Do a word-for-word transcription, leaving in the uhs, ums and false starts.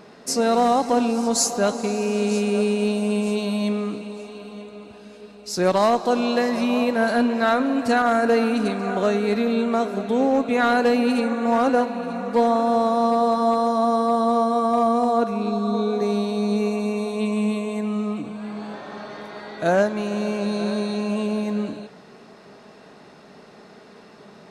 صراط المستقيم صراط الذين أنعمت عليهم غير المغضوب عليهم ولا الضالين آمين.